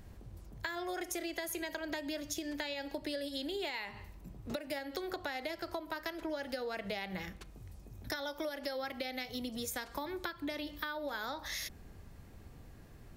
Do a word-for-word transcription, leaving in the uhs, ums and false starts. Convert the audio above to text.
Alur cerita sinetron Takdir Cinta yang kupilih ini ya bergantung kepada kekompakan keluarga Wardana. Kalau keluarga Wardana ini bisa kompak dari awal,